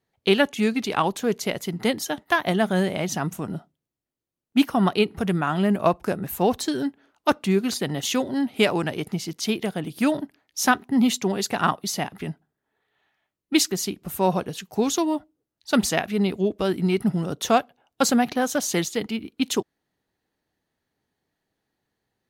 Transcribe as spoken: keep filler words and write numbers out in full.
eller dyrke de autoritære tendenser, der allerede er i samfundet. Vi kommer ind på det manglende opgør med fortiden og dyrkelse af nationen, herunder etnicitet og religion, samt den historiske arv i Serbien. Vi skal se på forholdet til Kosovo, som Serbien erobrede i nitten tolv, og som erklærede sig selvstændigt i to.